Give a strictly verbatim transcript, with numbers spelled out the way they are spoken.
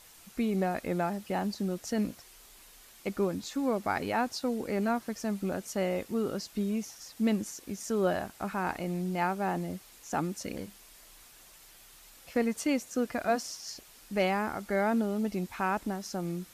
biler eller have fjernsynet tændt, at gå en tur, bare jer to, eller for eksempel at tage ud og spise, mens I sidder og har en nærværende samtale. Kvalitetstid kan også være at gøre noget med din partner, som